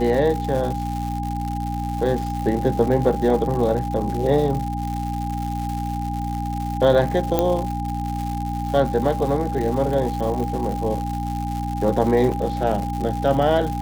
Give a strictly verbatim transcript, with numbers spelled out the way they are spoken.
hechas. Pues estoy intentando invertir en otros lugares también. La verdad es que todo, o sea, el tema económico yo me he organizado mucho mejor. Yo también, o sea, no está mal